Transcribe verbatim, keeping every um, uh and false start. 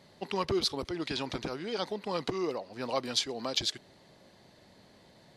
Raconte-nous un peu, parce qu'on n'a pas eu l'occasion de t'interviewer, raconte-nous un peu, alors on reviendra bien sûr au match, est-ce que